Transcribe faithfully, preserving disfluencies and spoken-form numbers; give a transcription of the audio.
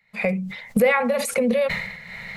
حاجة زي عندنا في اسكندرية.